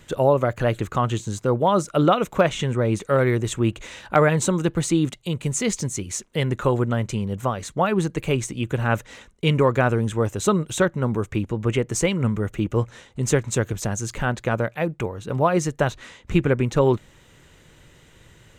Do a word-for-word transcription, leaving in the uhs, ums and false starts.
to all of our collective consciousness. There was a lot of questions raised earlier this week around some of the perceived inconsistencies in the COVID nineteen advice. Why was it the case that you could have indoor gatherings worth a certain number of people, but yet the same number of people in certain circumstances can't gather outdoors? And why is it that people are being told